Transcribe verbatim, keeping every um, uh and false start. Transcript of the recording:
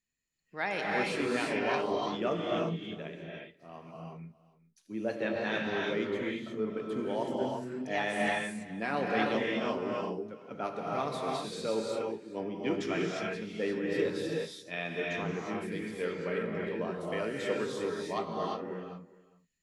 Right, And we're right. seeing that a lot with the young people today. Um, we let them have their way tweaked a little bit too often, Yes. and now they don't know about the process. And so when we do try to teach them, they resist, and they're trying to do things their way, and there's a lot of failure. So we're seeing a lot more